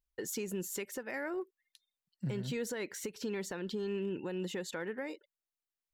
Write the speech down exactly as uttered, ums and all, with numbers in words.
season six of Arrow, mm-hmm. and she was like sixteen or seventeen when the show started, right?